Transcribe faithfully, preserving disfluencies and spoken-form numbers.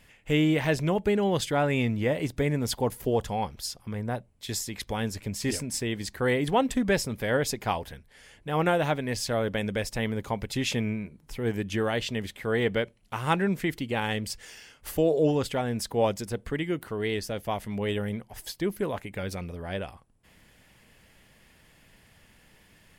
He has not been All-Australian yet. He's been in the squad four times. I mean, that just explains the consistency yep. of his career. He's won two best and fairest at Carlton. Now, I know they haven't necessarily been the best team in the competition through the duration of his career, but one hundred fifty games, four All-Australian squads. It's a pretty good career so far from Weitering. I still feel like it goes under the radar.